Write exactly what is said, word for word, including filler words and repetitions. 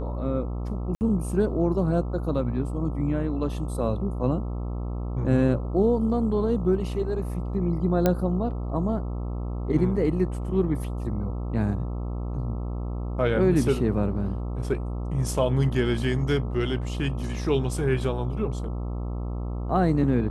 Ee, çok uzun bir süre orada hayatta kalabiliyor. Sonra dünyaya ulaşım sağlıyor falan. Hı hı. Ee, ondan dolayı böyle şeylere fikrim, ilgim, alakam var ama Hı. elimde elle tutulur bir fikrim yok. Yani Ha yani öyle bir mesela, şey var bende. mesela insanlığın geleceğinde böyle bir şeye girişi olması heyecanlandırıyor mu seni? Aynen öyle.